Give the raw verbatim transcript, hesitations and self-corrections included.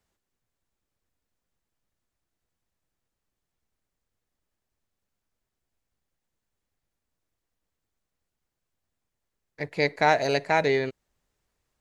É que é ca... ela é careira.